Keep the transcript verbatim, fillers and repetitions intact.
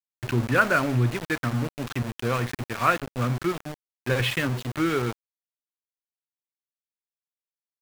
plutôt bien, ben on me dit vous êtes un bon contributeur, et cetera. Et donc on va un peu vous lâcher un petit peu